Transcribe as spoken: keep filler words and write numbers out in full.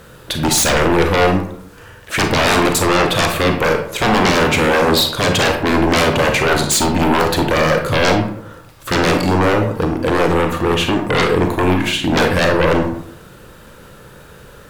to be selling your home. If you're buying, it's a little tougher, but through my manager, always contact me, my dot rose at c b realty dot com for my email and any other information or inquiries you might have on